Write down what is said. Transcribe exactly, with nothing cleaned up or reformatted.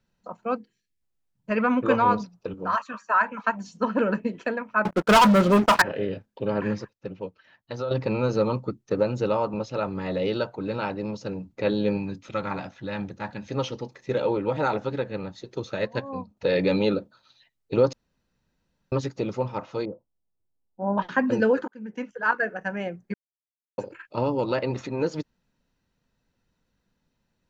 افراد تقريبا كل ممكن واحد نقعد ماسك التليفون. عشر ساعات محدش ظاهر ولا بيكلم حد، كل واحد مشغول في حاجه. حقيقة كل واحد ماسك التليفون. عايز اقول لك ان انا زمان كنت بنزل اقعد مثلا مع العيلة كلنا قاعدين مثلا نتكلم نتفرج على افلام بتاع، كان في نشاطات كتيرة قوي. الواحد على فكرة كان نفسيته ساعتها اه كانت جميلة. دلوقتي ماسك تليفون حرفيا. هو حد لو قلته كلمتين في القعده يبقى تمام. اه والله ان في الناس